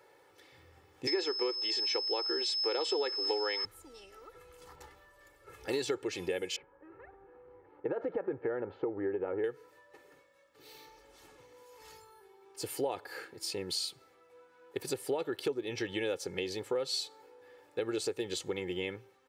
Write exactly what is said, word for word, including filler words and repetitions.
These guys are both decent shot blockers, but I also like lowering. I need to start pushing damage. If that's a Captain Farron, I'm so weirded out here. It's a flock, it seems. If it's a flock or killed an injured unit, that's amazing for us. Then we're just, I think, just winning the game.